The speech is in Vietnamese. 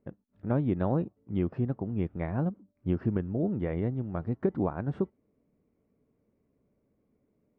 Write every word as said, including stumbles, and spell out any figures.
nói gì nói, nhiều khi nó cũng nghiệt ngã lắm. Nhiều khi mình muốn vậy á, nhưng mà cái kết quả nó xuất